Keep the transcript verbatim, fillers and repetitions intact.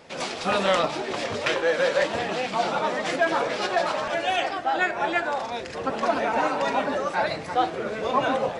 车在那儿了。对对对对。这边呢，这边，往那往那走。